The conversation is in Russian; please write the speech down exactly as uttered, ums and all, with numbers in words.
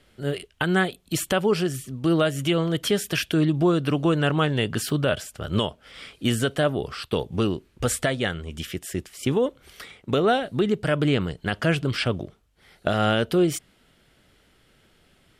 она из того же было сделано тесто, что и любое другое нормальное государство. Но из-за того, что был постоянный дефицит всего, была, были проблемы на каждом шагу. А, то есть